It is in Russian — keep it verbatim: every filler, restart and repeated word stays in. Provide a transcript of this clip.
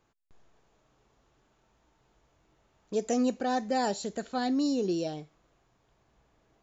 это не продашь это фамилия